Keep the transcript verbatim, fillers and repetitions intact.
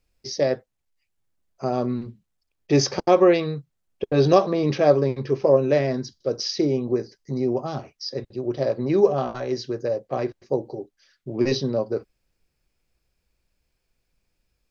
said, um, discovering does not mean traveling to foreign lands, but seeing with new eyes. And you would have new eyes with that bifocal vision of the